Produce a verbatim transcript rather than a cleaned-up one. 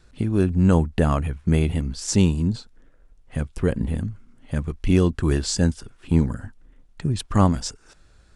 He would no doubt have made him scenes, have threatened him, have appealed to his sense of humor, to his promises.